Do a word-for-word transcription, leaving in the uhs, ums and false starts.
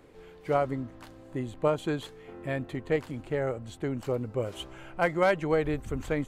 driving these buses and to taking care of the students on the bus. I graduated from Saint